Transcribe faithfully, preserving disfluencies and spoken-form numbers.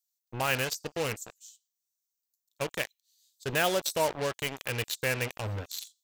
minus the buoyant force. Okay, so now let's start working and expanding on this.